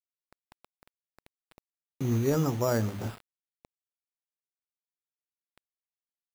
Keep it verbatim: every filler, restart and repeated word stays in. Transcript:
елена ваенга